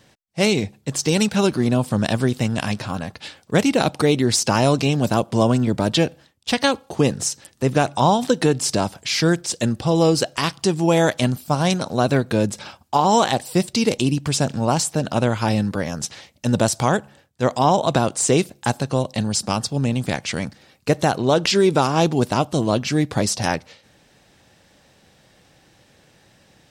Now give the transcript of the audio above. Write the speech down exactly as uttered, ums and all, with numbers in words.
Hey, it's Danny Pellegrino from Everything Iconic. Ready to upgrade your style game without blowing your budget? Check out Quince. They've got all the good stuff, shirts and polos, activewear, and fine leather goods, all at fifty to eighty percent less than other high-end brands. And the best part? They're all about safe, ethical, and responsible manufacturing. Get that luxury vibe without the luxury price tag.